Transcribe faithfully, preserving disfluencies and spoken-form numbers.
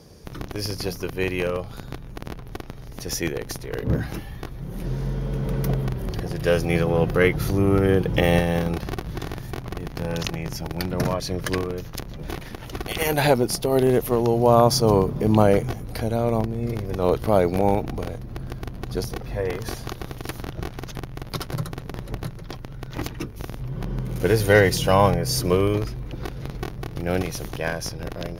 This is just a video to see the exterior, because it does need a little brake fluid, and it does need some window washing fluid, and I haven't started it for a little while, so it might cut out on me, even though it probably won't, but just in case. But it's very strong, it's smooth. You know, I need some gas in it right